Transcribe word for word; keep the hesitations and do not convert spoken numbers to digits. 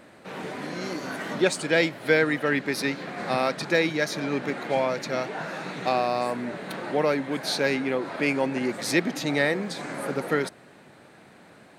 Yesterday, very, very busy. Uh, today, yes, a little bit quieter. Um, what I would say, you know, being on the exhibiting end for the first